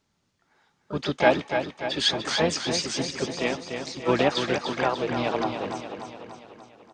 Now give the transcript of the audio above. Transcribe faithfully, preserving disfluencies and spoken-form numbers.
Au total, ce sont treize de ces hélicoptères qui volèrent sous la cocarde néerlandaise.